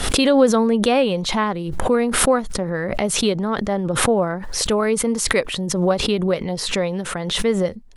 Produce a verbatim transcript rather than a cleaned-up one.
Tito was only gay and chatty, pouring forth to her, as he had not done before, stories and descriptions of what he had witnessed during the French visit.